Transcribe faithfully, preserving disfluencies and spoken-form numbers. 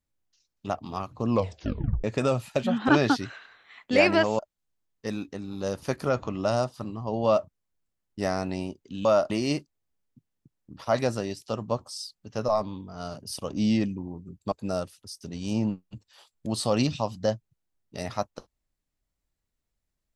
لا، مع كل احترامي هي كده ما فيهاش واحدة ماشي. ليه يعني هو بس؟ ال- الفكرة كلها في ان هو، يعني اللي هو ليه حاجة زي ستاربكس بتدعم آه، إسرائيل وبتمكن الفلسطينيين وصريحة في ده. يعني حتى